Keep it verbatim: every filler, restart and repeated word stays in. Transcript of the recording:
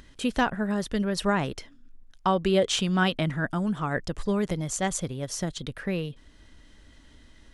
She thought her husband was right, albeit she might in her own heart deplore the necessity of such a decree.